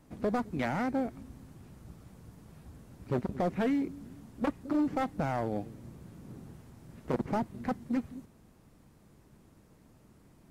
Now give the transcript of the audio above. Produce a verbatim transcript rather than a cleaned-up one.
cái bát nhã đó, thì chúng ta thấy bất cứ pháp nào từ pháp thấp nhất